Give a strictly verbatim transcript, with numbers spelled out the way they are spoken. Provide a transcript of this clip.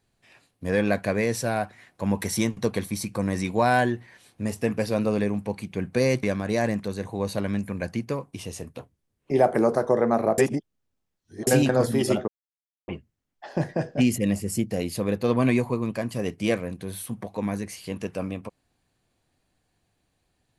Me duele la cabeza, como que siento que el físico no es igual, me está empezando a doler un poquito el pecho y a marear, entonces él jugó solamente un ratito y se sentó. Y la pelota corre más rápido. Sí, menos físico. Sí, se necesita y sobre todo, bueno, yo juego en cancha de tierra, entonces es un poco más exigente también.